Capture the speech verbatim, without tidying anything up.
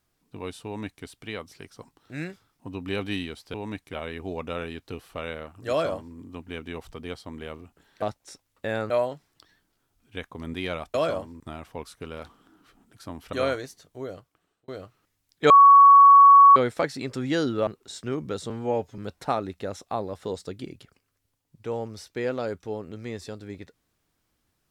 Det var ju så mycket spreds liksom. Mm. Och då blev det ju just det. Så mycket där, ju hårdare, ju tuffare. Ja, liksom, ja. Då blev det ju ofta det som blev att en... ja. rekommenderat ja, ja. Liksom, när folk skulle liksom fram... Ja, ja visst. Oh ja. Oh ja. Jag, jag har ju faktiskt intervjuat en snubbe som var på Metallicas allra första gig. De spelar ju på, nu minns jag inte vilket